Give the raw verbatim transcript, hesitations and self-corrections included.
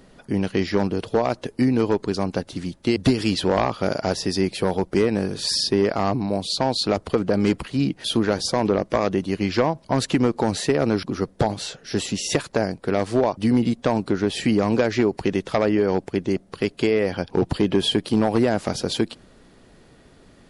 Une région de droite, une représentativité dérisoire à ces élections européennes, c'est à mon sens la preuve d'un mépris sous-jacent de la part des dirigeants. En ce qui me concerne, je pense, je suis certain que la voix du militant que je suis engagé auprès des travailleurs, auprès des précaires, auprès de ceux qui n'ont rien face à ceux qui